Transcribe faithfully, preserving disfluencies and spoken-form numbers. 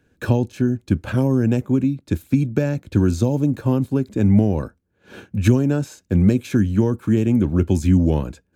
culture, to power and equity, to feedback, to resolving conflict, and more. Join us and make sure you're creating the ripples you want.